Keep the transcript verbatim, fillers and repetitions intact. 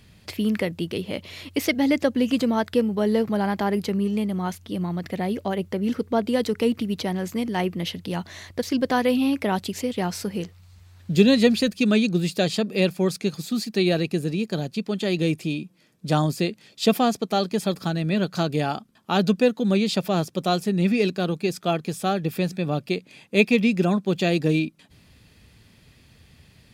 तदफीन कर दी गई है। इससे पहले तबलीगी जमात के मुबल्लिग मौलाना तारिक जमील ने नमाज की इमामत कराई और एक तवील खुतबा दिया जो कई टीवी चैनल्स ने लाइव नशर किया। तफसील बता रहे हैं कराची से रियाज सुहेल। जुनैद जमशेद की मई गुज़िश्ता शब एयरफोर्स के खुसूसी तैयारे के जरिए कराची पहुंचाई गई थी, जहां उसे शफा अस्पताल के सर्दखाने में रखा गया। आज दोपहर को मई शफा अस्पताल से नेवी एहलकारों के स्क्वाड के साथ डिफेंस में वाक़े ए के डी ग्राउंड पहुंचाई गई।